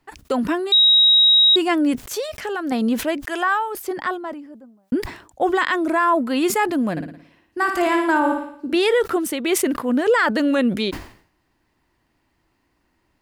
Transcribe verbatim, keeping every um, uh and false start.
दंफांनि सिगांनि थि खालामनायनिफ्राय गोलावसिन आलमारि होदोंमोन, अब्ला आं राव गैयै जादोंमोन। नाथाय आंनाव बे रोखोमसे बेसेनखौनो लादोंमोन बि।